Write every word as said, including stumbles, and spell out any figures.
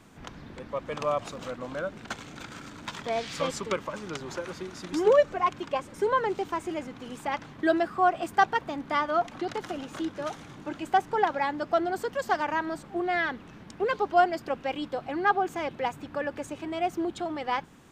El papel va a absorberlo, ¿verdad? Perfecto. Son súper fáciles de usar, ¿sí? ¿Sí viste? Muy prácticas, sumamente fáciles de utilizar. Lo mejor, está patentado. Yo te felicito porque estás colaborando. Cuando nosotros agarramos una, una popó de nuestro perrito en una bolsa de plástico, lo que se genera es mucha humedad.